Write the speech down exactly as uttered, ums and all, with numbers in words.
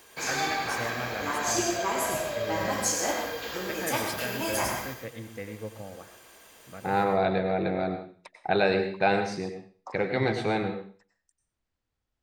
Hay una que se llama La Nostalgia. Eh, deja de buscarlo y te, y te digo cómo va. ¿Vale? Ah, vale, vale, vale. A la distancia. Creo que me suena.